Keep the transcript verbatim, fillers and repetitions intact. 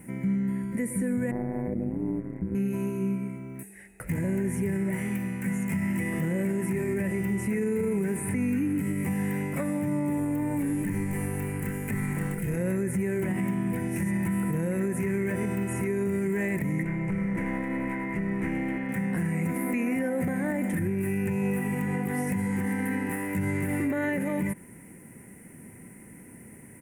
the serenity. Close your eyes, close your eyes, you will see. Oh, close your eyes, close your eyes, you're ready. I feel my dreams, my hopes.